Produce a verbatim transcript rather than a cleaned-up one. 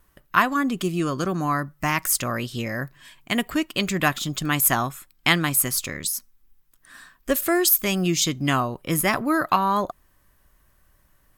I wanted to give you a little more backstory here and a quick introduction to myself and my sisters. The first thing you should know is that we're all